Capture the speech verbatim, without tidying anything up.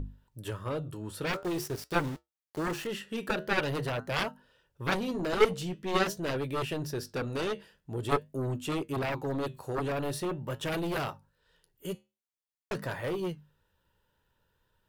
जहां दूसरा कोई सिस्टम कोशिश ही करता रह जाता, वहीं नए जीपीएस नेविगेशन सिस्टम ने मुझे ऊंचे इलाकों में खो जाने से बचा लिया। एक का है ये।